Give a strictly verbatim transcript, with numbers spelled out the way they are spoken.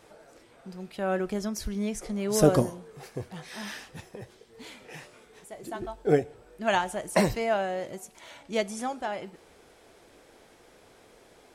Donc, euh, l'occasion de souligner que Screenéo... Cinq euh, ans. Cinq ans. Oui. Voilà, ça, ça fait... Euh, il y a dix ans... Par...